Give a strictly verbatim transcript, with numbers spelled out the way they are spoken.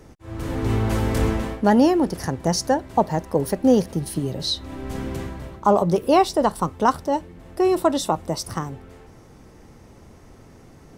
Wanneer moet ik gaan testen op het COVID negentien virus? Al op de eerste dag van klachten kun je voor de swabtest gaan.